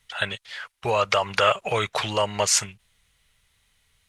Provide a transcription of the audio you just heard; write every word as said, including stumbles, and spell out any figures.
Hani bu adam da oy kullanmasın